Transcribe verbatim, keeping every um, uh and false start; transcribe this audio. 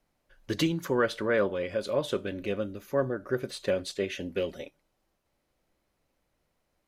The Dean Forest Railway has also been given the former Griffithstown station building.